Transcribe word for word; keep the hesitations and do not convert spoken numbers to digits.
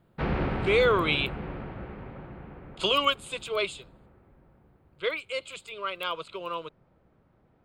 very fluid situation. Very interesting right now what's going on with